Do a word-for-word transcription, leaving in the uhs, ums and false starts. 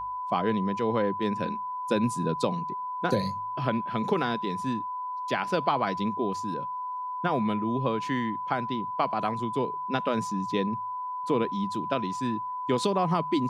法院里面就会变成争执的重点。那对，很很困难的点是，假设爸爸已经过世了，那我们如何去判定爸爸当初做那段时间做的遗嘱到底是有受到他的病